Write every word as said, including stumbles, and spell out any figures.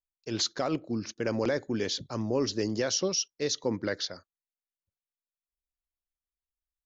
Els càlculs per a molècules amb molts d'enllaços és complexa.